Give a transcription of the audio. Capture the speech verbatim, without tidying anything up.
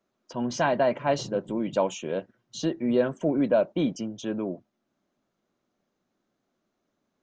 从下一代开始的族语教学是语言复育的必经之路。